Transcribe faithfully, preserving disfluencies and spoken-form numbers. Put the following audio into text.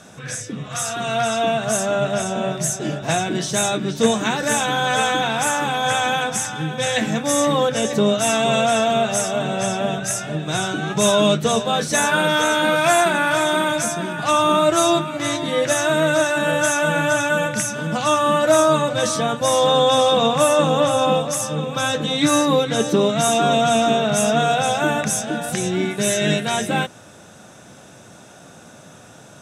هر شب تو حرم مهمون تو ام، من با تو باشم آروم میگیرم، آرامشم و مدیون تو ام، سینه نزن